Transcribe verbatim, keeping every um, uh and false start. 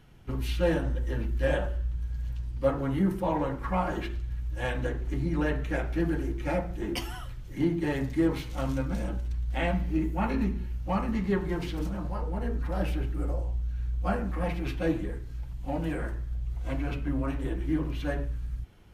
of sin is death. But when you follow in Christ and uh, he led captivity captive, he gave gifts unto men. And he, why did he why did he give gifts unto men? Why, why didn't Christ just do it all? Why didn't Christ just stay here on the earth and just do what he did? Heal the sick,